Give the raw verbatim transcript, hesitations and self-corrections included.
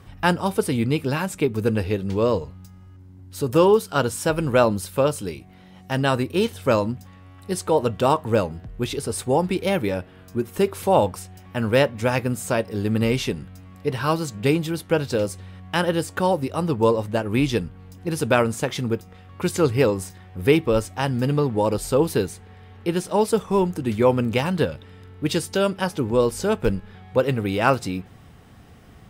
and offers a unique landscape within the hidden world. So those are the seven realms firstly, and now the eighth realm is called the Dark Realm, which is a swampy area with thick fogs and red dragon sight illumination. It houses dangerous predators and it is called the underworld of that region. It is a barren section with crystal hills, vapors and minimal water sources. It is also home to the Jormungandr, which is termed as the world serpent, but in reality,